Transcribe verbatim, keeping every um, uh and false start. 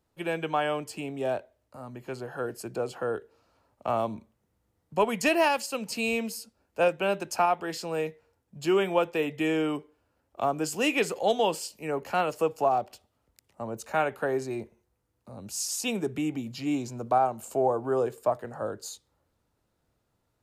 get into my own team yet um, because it hurts. It does hurt. Um, but we did have some teams that have been at the top recently doing what they do. Um, this league is almost, you know, kind of flip-flopped. Um, it's kind of crazy. Um, seeing the B B Gs in the bottom four really fucking hurts.